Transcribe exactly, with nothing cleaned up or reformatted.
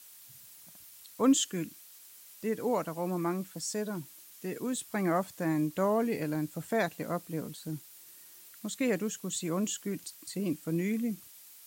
Undskyld. Det er et ord, der rummer mange facetter. Det udspringer ofte af en dårlig eller en forfærdelig oplevelse. Måske har du skulle sige undskyld til en for nylig.